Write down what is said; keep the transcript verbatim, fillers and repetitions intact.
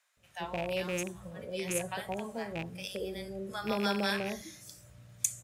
tahu yang luar biasa. Kalian tahu kan keinginan mama-mama